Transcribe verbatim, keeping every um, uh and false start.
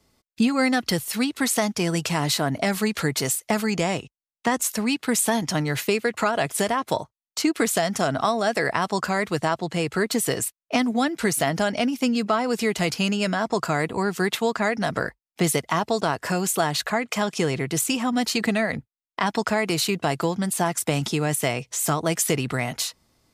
You earn up to three percent daily cash on every purchase every day. That's three percent on your favorite products at Apple, two percent on all other Apple Card with Apple Pay purchases, and one percent on anything you buy with your titanium Apple Card or virtual card number. Visit apple.co slash card calculator to see how much you can earn. Apple Card issued by Goldman Sachs Bank U S A, Salt Lake City branch.